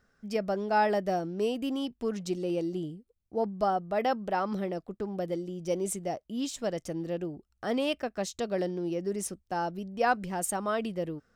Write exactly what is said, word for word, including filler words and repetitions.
ರಾಜ್ಯ ಬಂಗಾಳದ ಮೇದಿನೀಪುರ್ ಜಿಲ್ಲೆಯಲ್ಲಿ ಒಬ್ಬ ಬಡ ಬ್ರಾಹ್ಮಣ ಕುಟುಂಬದಲ್ಲಿ ಜನಿಸಿದ ಈಶ್ವರಚಂದ್ರರು ಅನೇಕ ಕಷ್ಟಗಳನ್ನು ಎದುರಿಸುತ್ತಾ ವಿದ್ಯಾಭ್ಯಾಸ ಮಾಡಿದರು.